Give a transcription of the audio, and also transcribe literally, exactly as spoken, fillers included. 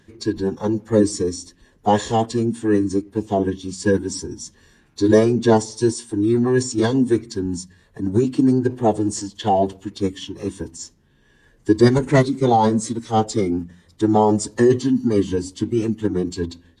and unprocessed by Gauteng Forensic Pathology Services, delaying justice for numerous young victims and weakening the province's child protection efforts. The Democratic Alliance in Gauteng demands urgent measures to be implemented